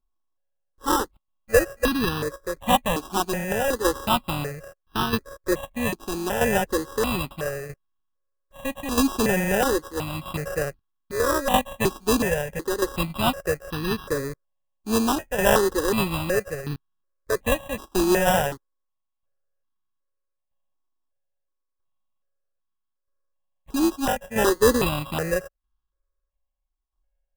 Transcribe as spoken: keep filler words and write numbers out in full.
Hi, this video is for couples having marital suffering, fights, disputes, and non-reconciliatory situation in marriage relationship. You'll watch this video to get a suggested solution. You might belong to any religion, but this is for you. Please watch more videos on this